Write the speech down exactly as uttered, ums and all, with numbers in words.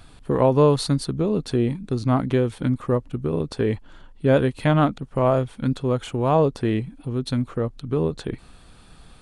For although sensibility does not give incorruptibility, yet it cannot deprive intellectuality of its incorruptibility.